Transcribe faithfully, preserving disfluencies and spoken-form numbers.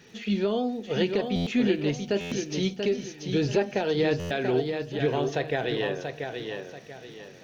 suivant récapitule les statistiques de Zakaria Diallo durant sa carrière.